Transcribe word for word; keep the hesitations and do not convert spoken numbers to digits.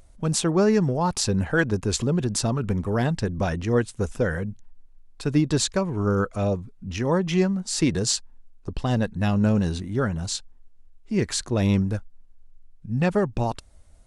When Sir William Watson heard that this limited sum had been granted by George the Third to the discoverer of Georgium Sidus, the planet now known as Uranus, he exclaimed, "Never bought